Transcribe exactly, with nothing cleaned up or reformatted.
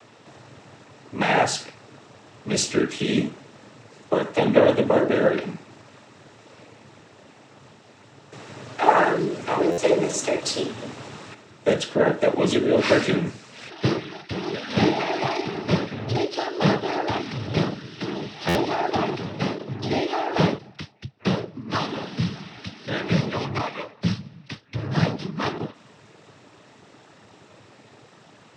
Mask, Mister T, or Thundar the Barbarian? Um, I would say Mister T. That's correct, that was a real cartoon.